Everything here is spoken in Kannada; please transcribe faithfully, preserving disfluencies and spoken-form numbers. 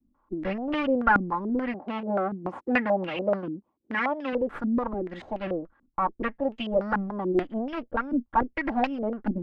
ಬೆಂಗಳೂರಿಂದ ಮಂಗಳೂರಿಗೆ ಹೋಗುವ ಬಸ್ ಸ್ಟ್ಯಾಂಡ್ ರೈಲಲ್ಲಿ ನಾನು ನೋಡಿದ ಸುಂದರವಾದ ದೃಶ್ಯಗಳು, ಆ ಪ್ರಕೃತಿ ಎಲ್ಲ ನನಗೆ ಇನ್ನೂ ಕಣ್ಣು ಕಟ್ಟದ ಹಾಗೆ ನೆನಪಿದೆ.